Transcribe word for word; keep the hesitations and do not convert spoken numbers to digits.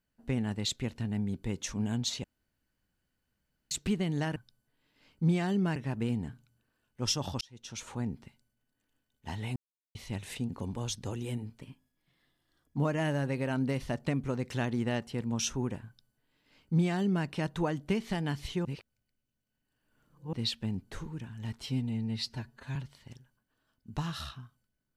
Pena despiertan en mi pecho una ansia. Despiden larga, mi alma argavena, los ojos hechos fuente. La lengua dice al fin con voz doliente: morada de grandeza, templo de claridad y hermosura, mi alma que a tu alteza nació, oh desventura la tiene en esta cárcel baja,